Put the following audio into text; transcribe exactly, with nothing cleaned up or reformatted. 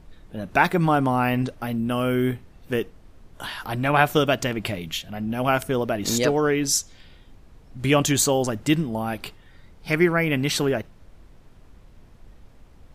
But in the back of my mind, I know that I know how I feel about David Cage, and I know how I feel about his yep. stories. Beyond Two Souls, I didn't like. Heavy Rain initially, I